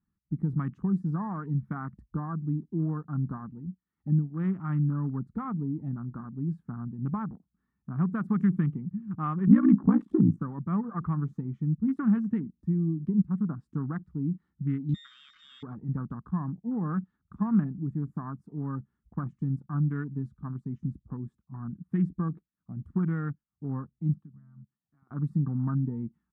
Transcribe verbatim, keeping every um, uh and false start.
because my choices are, in fact, godly or ungodly. And the way I know what's godly and ungodly is found in the Bible. And I hope that's what you're thinking. Um, if you have any questions, though, about our conversation, please don't hesitate to get in touch with us directly via email at in doubt dot com or comment with your thoughts or questions under this conversation's post on Facebook, on Twitter, or Instagram every single Monday